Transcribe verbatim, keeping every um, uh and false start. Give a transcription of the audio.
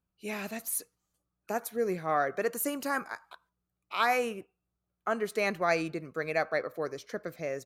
Yeah, that's that's really hard. But at the same time, I, I understand why he didn't bring it up right before this trip of his